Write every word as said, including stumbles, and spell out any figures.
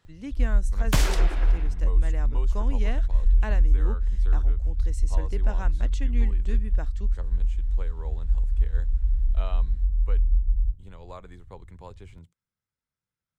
Ligue un, Strasbourg a affronté le Stade Malherbe-Caen hier à la Méno. La rencontre s'est soldée par un match nul, deux buts partout.